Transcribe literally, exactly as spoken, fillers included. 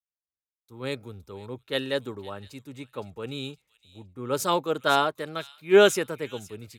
तुवें गुंतवणूक केल्ल्या दुडवांची तुजी कंपनी बुड्डुलसांव करता तेन्ना किळस येता ते कंपनीची.